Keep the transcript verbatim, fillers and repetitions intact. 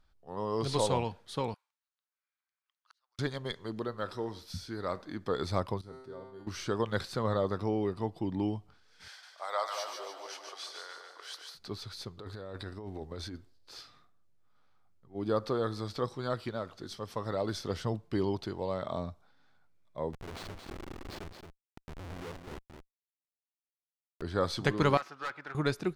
Ono, Nebo solo. solo. solo. Samozřejmě my, my budeme jako si hrát i P S H koncerty, ale my už jako nechceme hrát takovou jako kudlu a hrát všude, už prostě už to se chceme tak nějak jako omezit. Nebo udělat to jak zase trochu nějak jinak. Teď jsme fakt hráli strašnou pilu, ty vole, a, a prostě takže já si tak budu... pro vás je to taky trochu destruktivní.